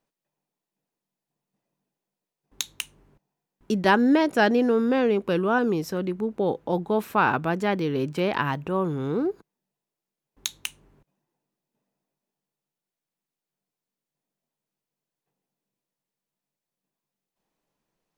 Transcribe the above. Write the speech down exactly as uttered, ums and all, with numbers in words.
Ìdá mẹ́ta nínú mẹ́rin pẹ̀lú àmì ìsọdipúpọ̀ ọgọ́fà àbájáde rẹ̀ jẹ́ àádọ́rùn-ún.